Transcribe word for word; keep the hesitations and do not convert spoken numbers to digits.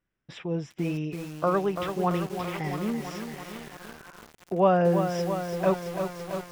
this was the early twenty tens, was, was oh, oh, oh,